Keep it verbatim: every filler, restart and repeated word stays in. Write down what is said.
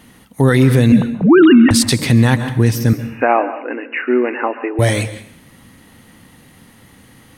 or even to connect with themselves in a true and healthy way.